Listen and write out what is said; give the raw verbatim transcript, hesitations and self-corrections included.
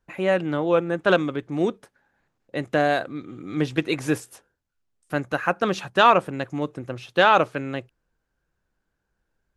ناحية ان هو ان انت لما بتموت انت م- مش بتكزيست. فانت حتى مش هتعرف انك مت، انت مش هتعرف انك